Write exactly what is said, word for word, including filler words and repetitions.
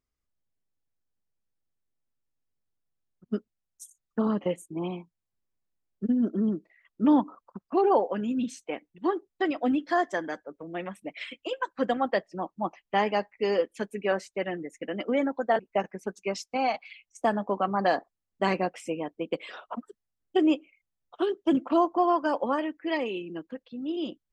うん、そうですね。うんうん。もう心を鬼にして、ほんとに鬼母ちゃんだったと思いますね。今子供たちも、もう大学卒業してるんですけどね、上の子大学卒業して、下の子がまだ大学生やっていて、ほんとにほんとに高校が終わるくらいの時に